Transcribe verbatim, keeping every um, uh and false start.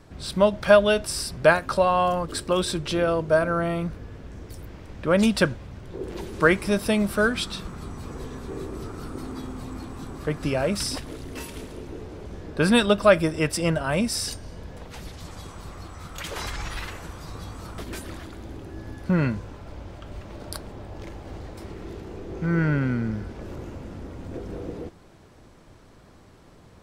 Smoke pellets, bat claw, explosive gel, batarang. Do I need to break the thing first? Break the ice? Doesn't it look like it's in ice? Hmm. Hmm.